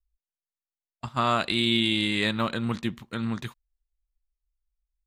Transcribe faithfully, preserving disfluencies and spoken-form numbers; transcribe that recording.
Ajá, y en, en multi, en multijugador